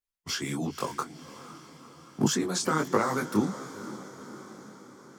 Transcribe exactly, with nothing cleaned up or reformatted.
Útok. Musíme stát práve tu?